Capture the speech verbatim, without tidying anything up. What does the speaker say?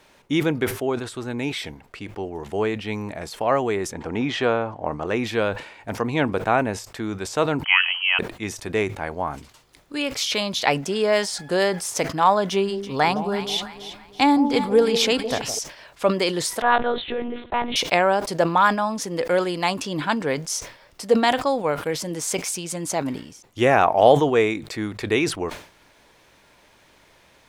Even before this was a nation, people were voyaging as far away as Indonesia or Malaysia, and from here in Batanes to the southern part that is today Taiwan. We exchanged ideas, goods, technology, language, and it really shaped us. From the Ilustrados during the Spanish era to the Manongs in the early nineteen hundreds to the medical workers in the sixties and seventies. Yeah, all the way to today's work.